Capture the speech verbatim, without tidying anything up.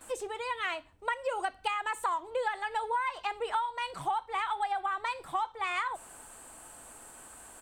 เสียชีวิตได้ยังไงมันอยู่กับแกมาสองเดือนแล้วนะเว้ยเอมบริโอแม่งครบแล้วอวัยวะแม่งครบแล้ว